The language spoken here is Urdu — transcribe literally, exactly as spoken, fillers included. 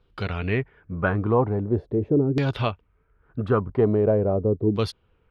کرانے بنگلور ریلوے اسٹیشن آ گیا تھا، جبکہ میرا ارادہ تو بس